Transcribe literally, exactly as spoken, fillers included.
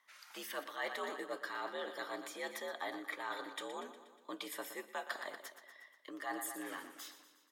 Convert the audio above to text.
Die Verbreitung über Kabel garantierte einen klaren Ton und die Verfügbarkeit im ganzen Land.